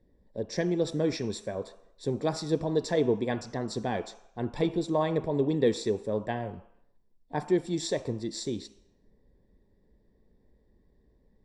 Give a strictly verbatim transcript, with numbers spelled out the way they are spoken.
A tremulous motion was felt, some glasses upon the table began to dance about, and papers lying upon the window-sill fell down. After a few seconds it ceased.